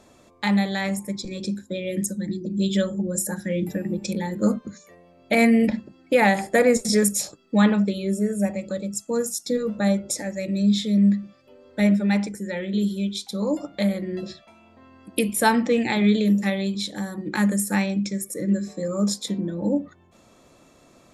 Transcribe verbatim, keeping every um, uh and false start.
analyzed the genetic variants of an individual who was suffering from vitiligo. And yeah, that is just one of the uses that I got exposed to. But as I mentioned, bioinformatics is a really huge tool, and it's something I really encourage um, other scientists in the field to know.